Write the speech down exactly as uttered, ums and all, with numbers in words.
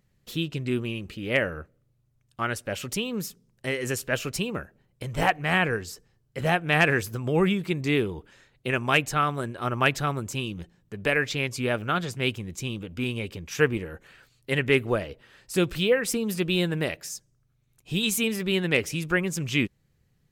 he can do, meaning Pierre, on a special teams, as a special teamer. And that matters. That matters. The more you can do in a Mike Tomlin, on a Mike Tomlin team, the better chance you have of not just making the team, but being a contributor in a big way. So Pierre seems to be in the mix. He seems to be in the mix. He's bringing some juice.